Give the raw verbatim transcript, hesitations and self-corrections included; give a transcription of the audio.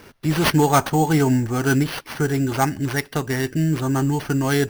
Dieses Moratorium würde nicht für den gesamten Sektor gelten, sondern nur für neue